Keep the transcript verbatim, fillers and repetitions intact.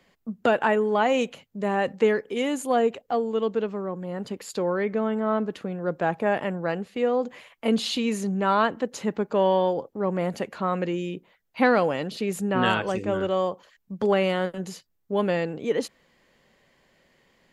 But I like that there is like a little bit of a romantic story going on between Rebecca and Renfield, and she's not the typical romantic comedy heroine. She's not no, like she's a not. little bland woman.